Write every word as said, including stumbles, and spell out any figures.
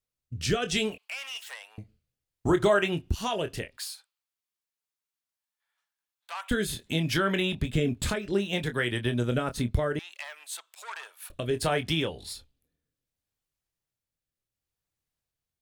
judging anything regarding politics. Doctors in Germany became tightly integrated into the Nazi Party and supportive of its ideals.